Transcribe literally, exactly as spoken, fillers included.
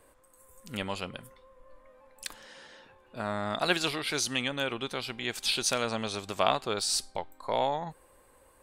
Nie możemy. E, ale widzę, że już jest zmienione erudyta, że bije w trzy cele zamiast w dwa. To jest spoko.